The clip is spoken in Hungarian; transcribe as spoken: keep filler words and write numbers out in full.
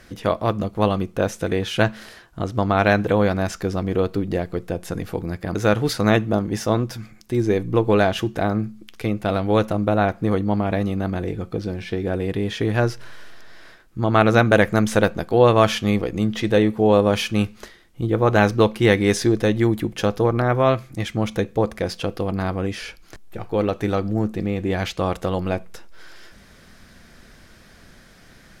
így ha adnak valamit tesztelésre, az ma már rendre olyan eszköz, amiről tudják, hogy tetszeni fog nekem. kétezer-huszonegyben viszont tíz év blogolás után kénytelen voltam belátni, hogy ma már ennyi nem elég a közönség eléréséhez. Ma már az emberek nem szeretnek olvasni, vagy nincs idejük olvasni, így a vadászblog kiegészült egy YouTube csatornával, és most egy podcast csatornával is. Gyakorlatilag multimédiás tartalom lett.